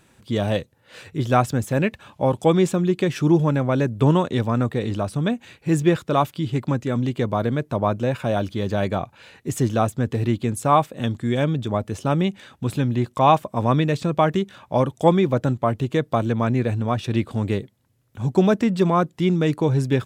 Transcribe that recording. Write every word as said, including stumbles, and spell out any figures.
किया है। इजलास में सेनेट और कौमी असम्बली के शुरू होने वाले दोनों ऐवानों के इजलासों में हिज़्ब इख्तिलाफ की हिकमत अमली के बारे में तबादला ख्याल किया जाएगा। इस इजलास में Tehreek Insaf, M Q M, Jamaat Islami, मुस्लिम लीग क़ाफ, अवामी नेशनल पार्टी और कौमी वतन पार्टी के पार्लिमानी रहनुमा शरीक होंगे। हुकूमती जमात तीन मई को हिज़्ब